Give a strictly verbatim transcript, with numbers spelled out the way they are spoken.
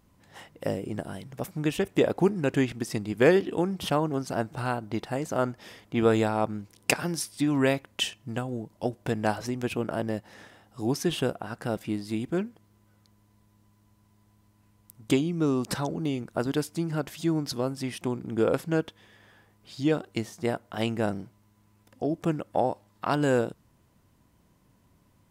äh, in ein Waffengeschäft. Wir erkunden natürlich ein bisschen die Welt und schauen uns ein paar Details an, die wir hier haben. Ganz direct, no open. Da sehen wir schon eine russische A K siebenundvierzig. Gamel Towning, also das Ding hat vierundzwanzig Stunden geöffnet. Hier ist der Eingang. Open all, alle